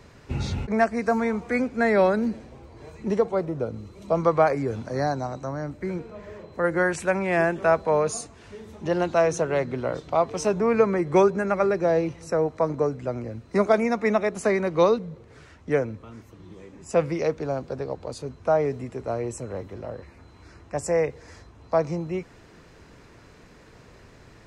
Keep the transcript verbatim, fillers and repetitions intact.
Pag nakita mo yung pink na yon, hindi ka pwede doon. Pambabae yun. Ayan, nakita mo yung pink. For girls lang yan. Tapos, dyan lang tayo sa regular. Tapos sa dulo, may gold na nakalagay. So, pang gold lang yan. Yung kanina pinakita sa'yo na gold, yun. Sa V I P lang. Pwede ko pa. So, tayo dito tayo sa regular. Kasi, pag hindi